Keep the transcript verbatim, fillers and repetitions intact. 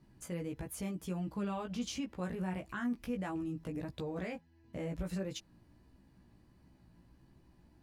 Se dei pazienti oncologici può arrivare anche da un integratore. Eh, professore,